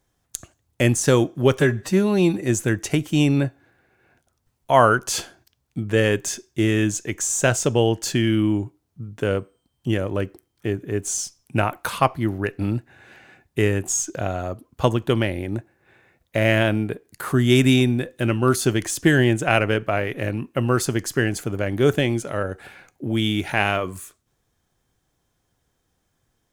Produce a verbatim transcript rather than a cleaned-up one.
And so what they're doing is they're taking art that is accessible to the, you know, like it, it's not copywritten, it's uh, public domain, and creating an immersive experience out of it by an immersive experience for the Van Gogh things are we have